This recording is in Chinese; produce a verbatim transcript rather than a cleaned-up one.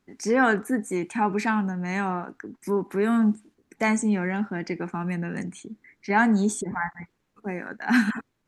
只有自己挑不上的，没有不不用担心有任何这个方面的问题，只要你喜欢的，会有的。